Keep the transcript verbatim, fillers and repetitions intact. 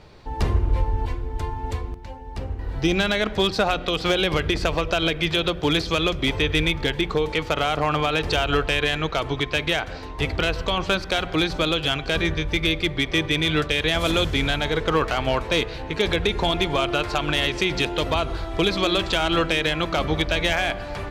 Dinanagar police ਹੱਥ ਉਸ ਵੇਲੇ ਵੱਡੀ ਸਫਲਤਾ ਲੱਗੀ ਜਦੋਂ ਪੁਲਿਸ ਵੱਲੋਂ ਬੀਤੇ ਦਿਨੀ ਗੱਡੀ ਖੋ ਕੇ ਫਰਾਰ ਹੋਣ ਵਾਲੇ ਚਾਰ ਲੁਟੇਰਿਆਂ ਨੂੰ ਕਾਬੂ ਕੀਤਾ ਗਿਆ। ਇੱਕ ਪ੍ਰੈਸ ਕਾਨਫਰੰਸ ਕਰ ਪੁਲਿਸ ਵੱਲੋਂ ਜਾਣਕਾਰੀ ਦਿੱਤੀ ਗਈ ਕਿ ਬੀਤੇ ਦਿਨੀ ਲੁਟੇਰਿਆਂ ਵੱਲੋਂ ਦੀਨਾਨਗਰ ਘਰੋਟਾ ਮੋੜ ਤੇ ਇੱਕ ਗੱਡੀ ਖੋਹਣ ਦੀ ਵਾਰਦਾਤ ਸਾਹਮਣੇ ਆਈ ਸੀ, ਜਿਸ ਤੋਂ ਬਾਅਦ ਪੁਲਿਸ ਵੱਲੋਂ ਚਾਰ ਲੁਟੇਰਿਆਂ ਨੂੰ ਕਾਬੂ ਕੀਤਾ ਗਿਆ ਹੈ।